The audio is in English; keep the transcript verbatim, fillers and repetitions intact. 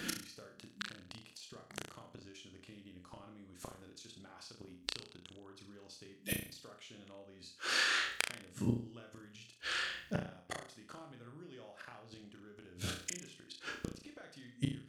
we start to kind of deconstruct the composition of the Canadian economy, we find that it's just massively tilted towards real estate construction and all these kind of leveraged uh, parts of the economy that are really all housing derivative industries. But to get back to your, your